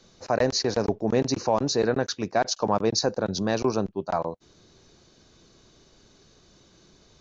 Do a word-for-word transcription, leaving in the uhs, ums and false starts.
Referències a documents i fonts eren explicats com havent-se transmesos en total.